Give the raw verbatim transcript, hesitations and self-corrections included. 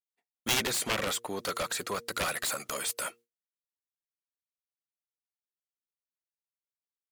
viides marraskuuta kaksituhattakahdeksantoista.